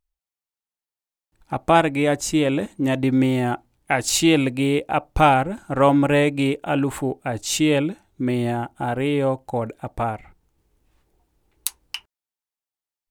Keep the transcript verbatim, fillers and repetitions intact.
Apar gi achiel nyadi mia achiel gi apar romre gi alufu achiel mia ariyo kod apar.